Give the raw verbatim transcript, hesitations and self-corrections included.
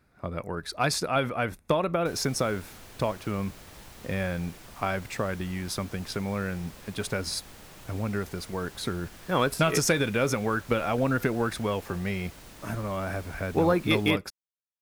how that works. I, I've, I've thought about it since I've talked to him, and I've tried to use something similar, and it just has, I wonder if this works, or no, it's not it, to say that it doesn't work, but I wonder if it works well for me. I don't know. I haven't had well, no, like no it, luck.